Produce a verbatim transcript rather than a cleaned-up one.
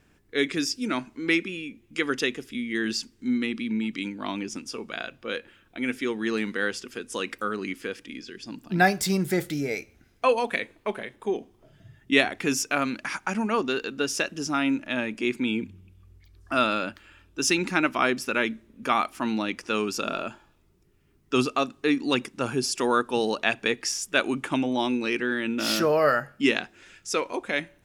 Because, you know, maybe give or take a few years, maybe me being wrong isn't so bad. But I'm going to feel really embarrassed if it's like early fifties or something. nineteen fifty-eight. Oh, okay. Okay, cool. Yeah, because um, I don't know. The, the set design uh, gave me uh, the same kind of vibes that I got from like those... Uh, Those other, like the historical epics that would come along later. And uh, sure. Yeah. So, okay.